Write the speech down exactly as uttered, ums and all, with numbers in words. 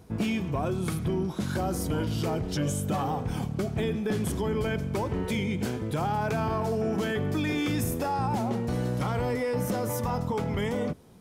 I vazduha sveža čista u endemskoj lepoti, Tara uvek blista. Tara je za svakog mene